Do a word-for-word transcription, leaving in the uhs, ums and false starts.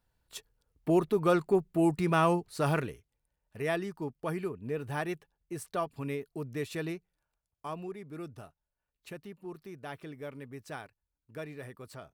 पोर्तुगलको Portimao सहरले र्यालीको पहिलो निर्धारित स्टप हुने उद्देश्यले अमुरीविरुद्ध क्षतिपूर्ति दाखिल गर्ने विचार गरिरहेको छ।